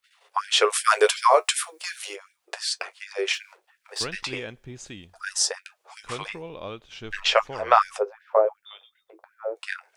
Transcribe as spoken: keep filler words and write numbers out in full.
I shall find it hard to forgive you this accusation, Miss Friendly Bitty, N P C. I said, hopefully. Control Alt Shift shut my mouth as if I would speak to her again.